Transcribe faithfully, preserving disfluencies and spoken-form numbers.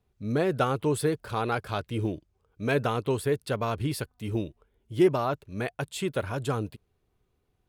میں دانتوں سے کھانا کھاتی ہوں، میں دانتوں سے چبا بھی سکتی ہوں، یہ بات میں اچھی طرح جانتی